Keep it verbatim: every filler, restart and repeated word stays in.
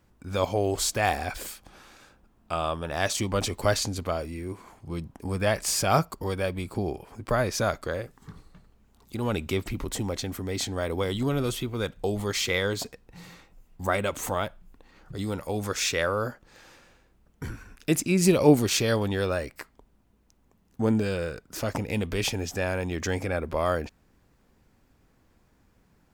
the whole staff um, and asked you a bunch of questions about you, would would that suck or would that be cool? It'd probably suck, right? You don't want to give people too much information right away. Are you one of those people that overshares right up front? Are you an oversharer? It's easy to overshare when you're like, when the fucking inhibition is down and you're drinking at a bar. And